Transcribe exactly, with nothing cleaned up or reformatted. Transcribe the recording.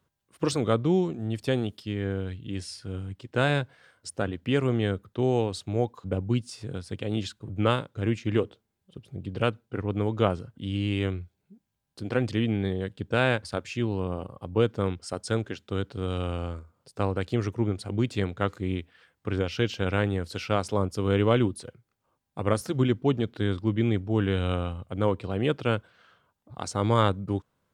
В прошлом году нефтяники из э, Китая стали первыми, кто смог добыть э, с океанического дна горючий лед, собственно, гидрат природного газа. И центральное телевидение Китая сообщило об этом с оценкой, что это стало таким же крупным событием, как и произошедшая ранее в США сланцевая революция. Образцы были подняты с глубины более одного километра, а сама